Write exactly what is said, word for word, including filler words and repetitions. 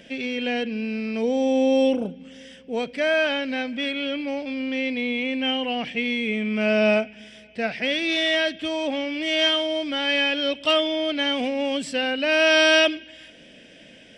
إلى النور وكان بالمؤمنين رحيما تحيتهم يوم يلقونه سلام